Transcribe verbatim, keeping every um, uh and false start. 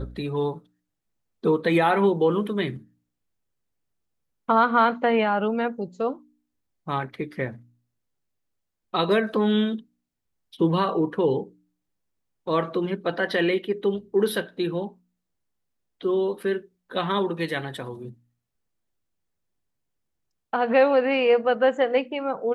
करती हो। तो तैयार हो, बोलूं तुम्हें? हाँ हाँ, तैयार हूँ मैं। पूछो। हाँ ठीक है। अगर तुम सुबह उठो और तुम्हें पता चले कि तुम उड़ सकती हो, तो फिर कहाँ उड़ के जाना चाहोगी? अगर मुझे ये पता चले कि मैं